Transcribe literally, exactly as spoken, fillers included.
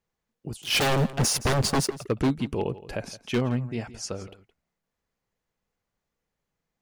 was shown as sponsors of a boogie board test during the episode.